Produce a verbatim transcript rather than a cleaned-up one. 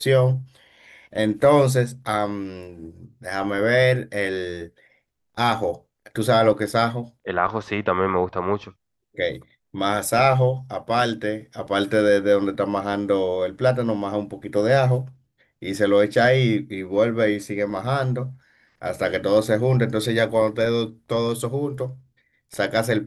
Entonces, am, déjame ver el ajo. ¿Tú sabes lo que es ajo? El ajo sí, también me gusta mucho. Ok. Más ajo, aparte, aparte de, de donde está majando el plátano, maja un poquito de ajo y se lo echa ahí y vuelve y sigue majando hasta que todo se junte. Entonces ya cuando esté todo eso junto, sacas el